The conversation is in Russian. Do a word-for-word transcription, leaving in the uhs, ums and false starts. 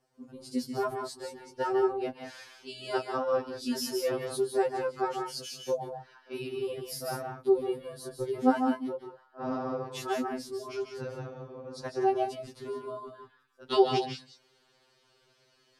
Здесь правда стоит здоровье, и если в результате окажется, что имеется то или иное заболевание, то человек не сможет сохранять определенную должность.